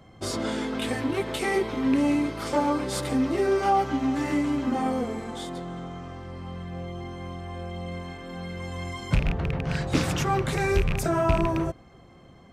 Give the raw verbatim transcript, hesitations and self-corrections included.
Can you keep me close? Can you love me most? You've drunk it down.